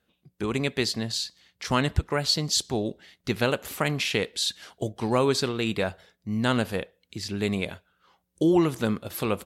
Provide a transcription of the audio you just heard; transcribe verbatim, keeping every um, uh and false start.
building a business, trying to progress in sport, develop friendships, or grow as a leader, none of it is linear. All of them are full of